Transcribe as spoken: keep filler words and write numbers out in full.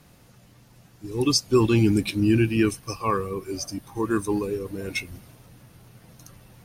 The oldest building in the community of Pajaro is the Porter Vallejo mansion.